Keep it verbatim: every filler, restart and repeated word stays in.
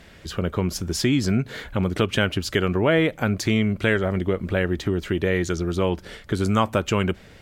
when it comes to the season and when the club championships get underway and team players are having to go out and play every two or three days as a result because there's not that joined up